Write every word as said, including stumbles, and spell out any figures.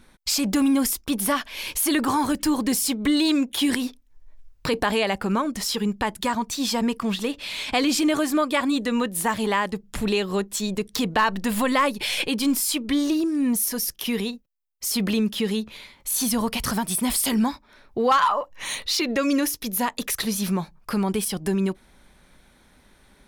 Chez Domino's Pizza, c'est le grand retour de sublimes curry. Préparée à la commande sur une pâte garantie jamais congelée, elle est généreusement garnie de mozzarella, de poulet rôti, de kebab, de volaille et d'une sublime sauce curry. Sublime curry, six euros quatre-vingt-dix-neuf seulement. Waouh! Chez Domino's Pizza exclusivement, commandé sur Domino.